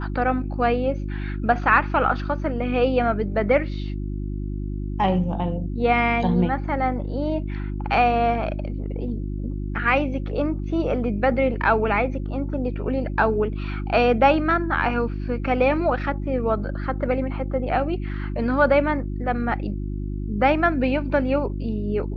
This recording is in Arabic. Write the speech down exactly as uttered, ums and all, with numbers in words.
محترم كويس. بس عارفة الاشخاص اللي هي ما بتبادرش، ايوه ايوه يعني فاهمك. مثلا ايه، آه عايزك انتي اللي تبادري الاول، عايزك انتي اللي تقولي الاول. آه دايما آه، في كلامه خدت وض... خدت بالي من الحتة دي قوي، ان هو دايما لما دايما بيفضل يو...